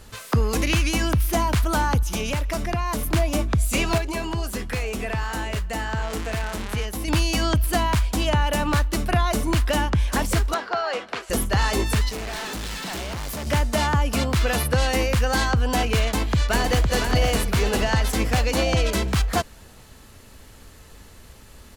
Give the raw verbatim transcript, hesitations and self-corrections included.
Кудри вьются, платье ярко-красное, сегодня музыка играет до утра. Все смеются и ароматы праздника, а все плохое пусть останется вчера. А я загадаю простое и главное под этот блеск бенгальских огней.